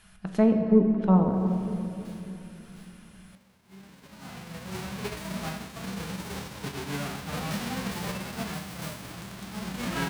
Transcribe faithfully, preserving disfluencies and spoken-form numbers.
A faint whoop followed.